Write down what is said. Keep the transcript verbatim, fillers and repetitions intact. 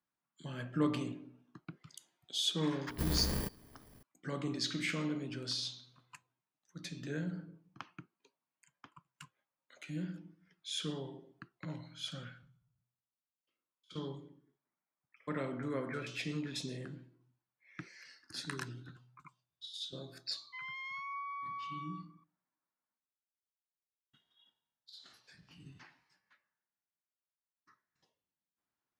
my plugin. So this plugin description, let me just put it there. Okay, so oh sorry. So what I'll do, I'll just change this name to soft key. Soft key.